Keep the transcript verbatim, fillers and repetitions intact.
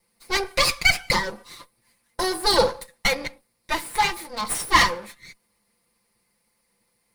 Mae'n dechrau o fod yn bythefnos fawr.